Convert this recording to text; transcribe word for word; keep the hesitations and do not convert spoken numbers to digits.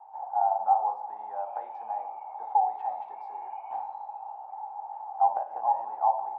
Um, that was the uh, beta name before we changed it to Oddly, Oddly, Oddly